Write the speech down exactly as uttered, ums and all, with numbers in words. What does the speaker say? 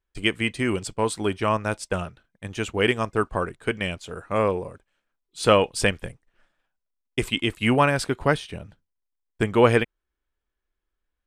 to get V two, and supposedly, John, that's done. And just waiting on third party. Couldn't answer. Oh, Lord. So, same thing. If you, if you want to ask a question, then go ahead and